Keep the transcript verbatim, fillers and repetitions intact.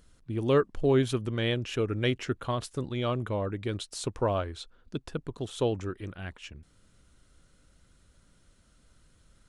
The alert poise of the man showed a nature constantly on guard against surprise, the typical soldier in action.